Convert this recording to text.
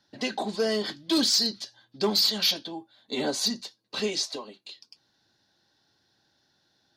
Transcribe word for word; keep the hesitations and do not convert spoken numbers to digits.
découvert deux sites d'anciens châteaux et un site préhistorique.